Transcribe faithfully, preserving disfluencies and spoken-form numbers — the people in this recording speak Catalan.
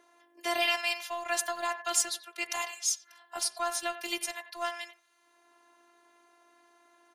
Darrerament fou restaurat pels seus propietaris, els quals la utilitzen actualment.